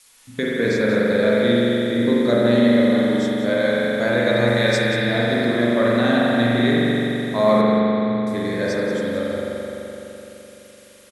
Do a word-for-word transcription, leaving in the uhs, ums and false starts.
फिर कैसा रहता है यार कि इनको करना ही नहीं करना कुछ। पह- पहले का था कि ऐसा नहीं यार कि तुम्हें पढ़ना है अपने के लिए और के लिए, ऐसा कुछ होता था।